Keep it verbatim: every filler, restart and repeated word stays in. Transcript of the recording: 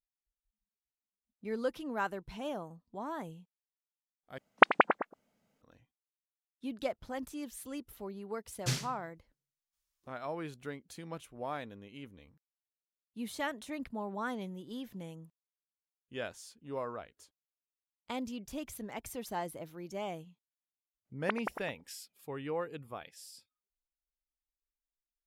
You're looking rather pale. Why? I... You'd get plenty of sleep for you work so hard. I always drink too much wine in the evening. You shan't drink more wine in the evening. Yes, you are right. And you'd take some exercise every day. Many thanks for your advice.